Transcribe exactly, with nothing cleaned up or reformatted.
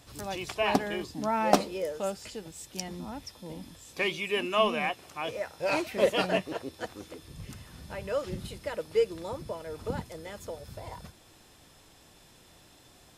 For like she's fat too. Right. She is. Close to the skin. Oh, that's cool. In case you didn't know that. I... Yeah, interesting. I know that she's got a big lump on her butt, and that's all fat.